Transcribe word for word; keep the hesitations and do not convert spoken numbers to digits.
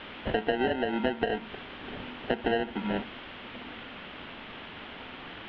طب يلا بنبدأ. حط بالك في دماغك.